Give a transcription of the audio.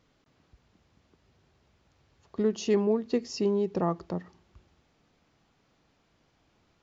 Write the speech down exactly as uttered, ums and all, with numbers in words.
включи мультик синий трактор